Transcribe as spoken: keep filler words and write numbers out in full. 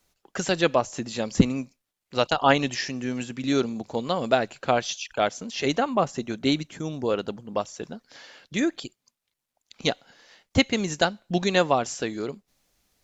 Kısaca bahsedeceğim. Senin zaten aynı düşündüğümüzü biliyorum bu konuda ama belki karşı çıkarsın. Şeyden bahsediyor. David Hume bu arada bunu bahseden. Diyor ki ya tepemizden bugüne varsayıyorum.